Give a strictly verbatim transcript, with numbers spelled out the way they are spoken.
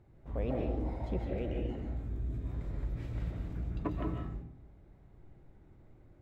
Raining. Keeps raining.